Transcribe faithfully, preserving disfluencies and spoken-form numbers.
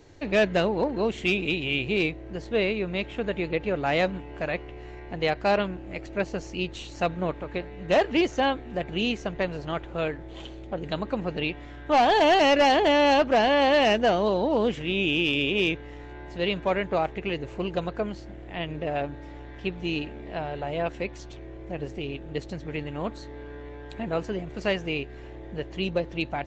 This way you make sure that you get your layam correct, and the akaram expresses each subnote. Okay, there re some that re sometimes is not heard, or the gamakam for the re. It's very important to articulate the full gamakams and uh, keep the uh, laya fixed, that is the distance between the notes, and also they emphasize the the three by three pattern.